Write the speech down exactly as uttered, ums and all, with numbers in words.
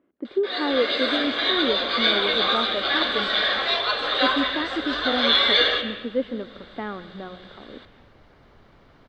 The two pirates were very curious to know what had brought their captain to them, but he sat with his head on his pillows in a position of profound melancholy.